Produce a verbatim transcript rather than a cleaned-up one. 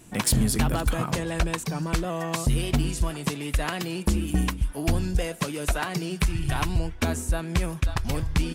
next music dot com. Say this money till eternity. Won't bear for your sanity. Kamu kasamyo, modi.